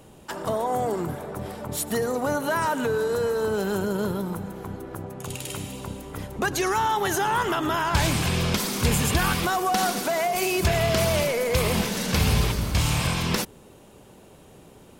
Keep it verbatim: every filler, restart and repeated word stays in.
On, still without love, but you're always on my mind. This is not my world, baby.